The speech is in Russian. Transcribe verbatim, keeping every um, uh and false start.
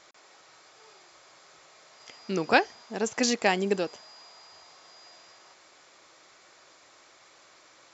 Ну-ка, расскажи-ка анекдот.